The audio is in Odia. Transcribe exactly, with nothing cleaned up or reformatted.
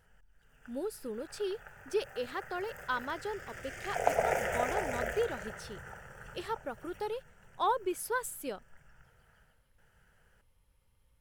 ମୁଁ ଶୁଣୁଛି ଯେ ଏହା ତଳେ ଆମାଜନ୍ ଅପେକ୍ଷା ଏକ ବଡ଼ ନଦୀ ରହିଛି। ଏହା ପ୍ରକୃତରେ ଅବିଶ୍ଵାସ୍ୟ!